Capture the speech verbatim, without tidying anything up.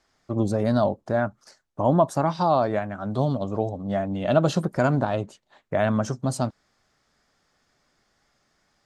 يقولوا زينا وبتاع. فهم بصراحة يعني عندهم عذرهم، يعني أنا بشوف الكلام ده عادي. يعني لما أشوف مثلا